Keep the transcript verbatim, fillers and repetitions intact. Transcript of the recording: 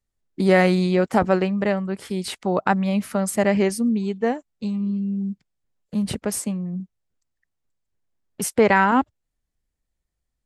E aí eu tava lembrando que, tipo, a minha infância era resumida em, em tipo assim, esperar.